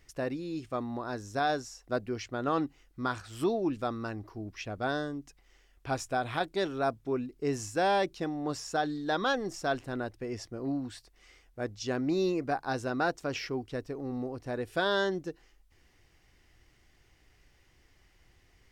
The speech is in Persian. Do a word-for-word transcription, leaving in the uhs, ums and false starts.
مستریح و معزز و دشمنان مخذول و منکوب شوند، پس در حق رب العزه که مسلماً سلطنت به اسم اوست و جمیع به عظمت و شوکت او معترفند،